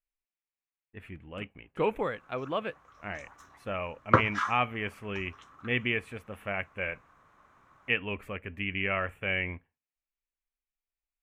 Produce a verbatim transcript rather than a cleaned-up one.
If you'd like me to. Go for it. I would love it. All right. So, I mean, obviously, maybe it's just the fact that it looks like a D D R thing.